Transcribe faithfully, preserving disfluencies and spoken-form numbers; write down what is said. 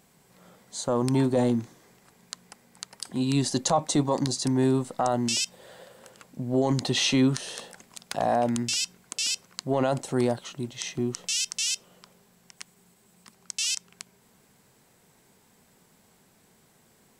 So new game. You use the top two buttons to move and one to shoot. Um, one and three actually to shoot.